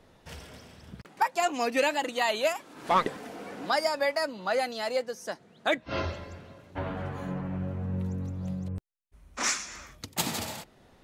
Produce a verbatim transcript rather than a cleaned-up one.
क्या मौजूरा कर रहा है ये? मजा बेटे मजा नहीं आ रही है तुझसे। हट।